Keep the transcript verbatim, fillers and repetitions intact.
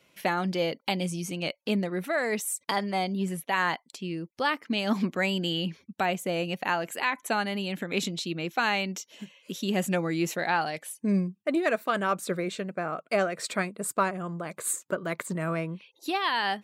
found it and is using it in the reverse, and then uses that to blackmail Brainy by saying if Alex acts on any information she may find, he has no more use for Alex. Mm. And you had a fun observation about Alex trying to spy on Lex, but Lex knowing. Yeah.